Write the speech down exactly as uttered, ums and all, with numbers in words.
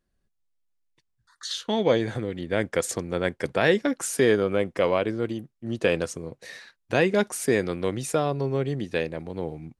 商売なのになんかそんななんか大学生のなんか悪ノリみたいなその大学生の飲み沢のノリみたいなものを